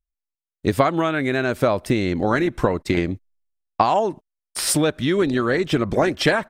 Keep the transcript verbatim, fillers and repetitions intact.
If I'm running an N F L team or any pro team, I'll slip you and your agent a blank check.